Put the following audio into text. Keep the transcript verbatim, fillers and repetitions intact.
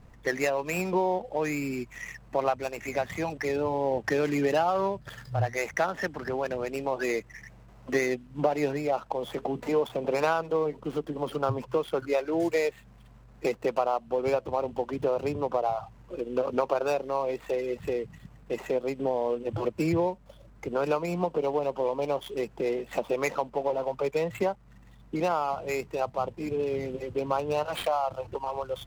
del día domingo. Hoy por la planificación quedó quedó liberado para que descanse, porque bueno, venimos de, de varios días consecutivos entrenando, incluso tuvimos un amistoso el día lunes, este para volver a tomar un poquito de ritmo, para no, no perder, ¿no? ese ese ese ritmo deportivo, que no es lo mismo, pero bueno, por lo menos este se asemeja un poco a la competencia. Y nada, este a partir de, de, de mañana ya retomamos los